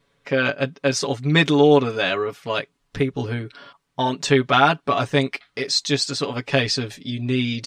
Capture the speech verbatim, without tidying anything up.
a, a, a sort of middle order there of like people who aren't too bad, but I think it's just a sort of a case of you need